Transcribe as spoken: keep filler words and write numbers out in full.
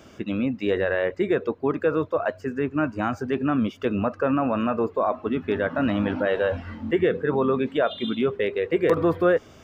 Free में दिया जा रहा है। ठीक है, तो कोड का दोस्तों अच्छे से देखना, ध्यान से देखना, मिस्टेक मत करना, वरना दोस्तों आपको जो पे डाटा नहीं मिल पाएगा। ठीक है, फिर बोलोगे कि आपकी वीडियो फेक है। ठीक है, और दोस्तों